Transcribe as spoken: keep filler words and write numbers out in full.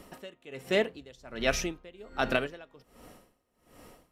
hacer crecer y desarrollar su imperio a través de la construcción